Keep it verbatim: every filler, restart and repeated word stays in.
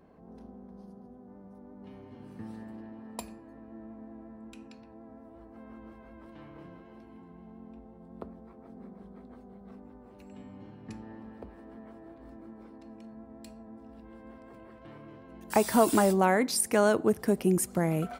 I coat my large skillet with cooking spray